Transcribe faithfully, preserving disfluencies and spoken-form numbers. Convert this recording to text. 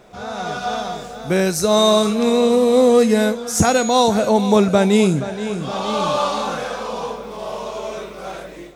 به زانوی سر ماه ام البنین